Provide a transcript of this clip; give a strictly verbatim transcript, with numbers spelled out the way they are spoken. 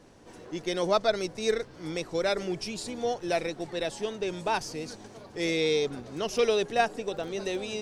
y que nos va a permitir mejorar muchísimo la recuperación de envases, eh, no solo de plástico, también de vidrio.